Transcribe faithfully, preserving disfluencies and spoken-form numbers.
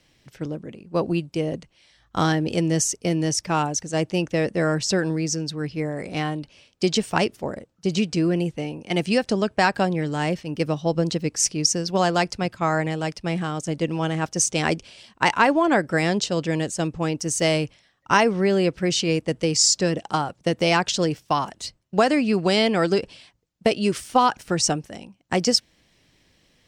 for liberty, what we did um, in this in this cause, because I think there there are certain reasons we're here. And did you fight for it? Did you do anything? And if you have to look back on your life and give a whole bunch of excuses, well, I liked my car and I liked my house, I didn't want to have to stand. I, I, I want our grandchildren at some point to say, I really appreciate that they stood up, that they actually fought, whether you win or lose, but you fought for something. I just